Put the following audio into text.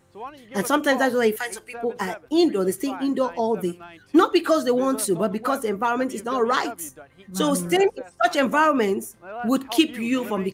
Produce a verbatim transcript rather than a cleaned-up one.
So why don't you give and sometimes that's why you find some people are indoor. They stay indoor all day. Not because they want to, but because the environment is not right. So staying in such environments would keep you from becoming